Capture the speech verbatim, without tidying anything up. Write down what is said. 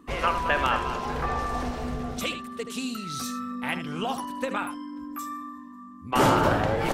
Lock them up. Take the keys and lock them up. My